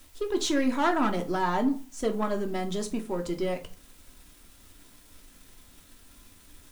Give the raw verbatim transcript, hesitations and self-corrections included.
"Keep a cheery heart on it, lad," said one of the men just before to Dick.